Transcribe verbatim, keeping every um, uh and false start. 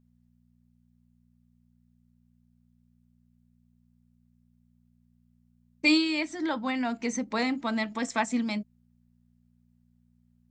Sí, eso es lo bueno, que se pueden poner pues fácilmente.